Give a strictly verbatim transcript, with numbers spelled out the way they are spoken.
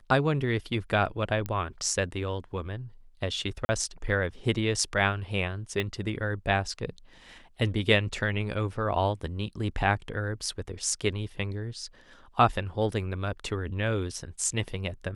"I wonder if you've got what I want," said the old woman, as she thrust a pair of hideous brown hands into the herb basket and began turning over all the neatly packed herbs with her skinny fingers, often holding them up to her nose and sniffing at them